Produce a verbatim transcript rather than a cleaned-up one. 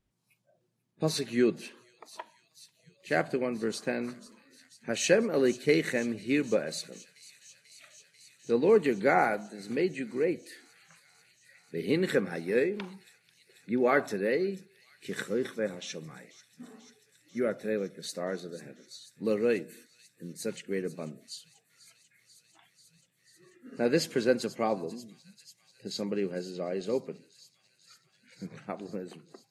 Pasuk Yud, chapter one, verse ten. Hashem Elokeichem hirba eschem. The Lord your God has made you great. Vehinchem hayom. You are today kichoich vehashamayim. You are today like the stars of the heavens. L'roiv, in such great abundance. Now this presents a problem to somebody who has his eyes open. The problem is